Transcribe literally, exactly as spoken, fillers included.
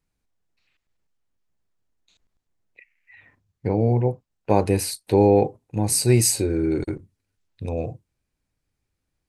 ヨーロッパですと、まあ、スイスの